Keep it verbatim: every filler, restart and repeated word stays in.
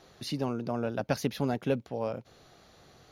aussi dans, le, dans la perception d'un club pour,